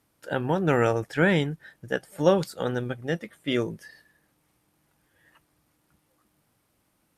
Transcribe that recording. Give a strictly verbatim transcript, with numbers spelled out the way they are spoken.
A monorail train that floats on a magnetic field.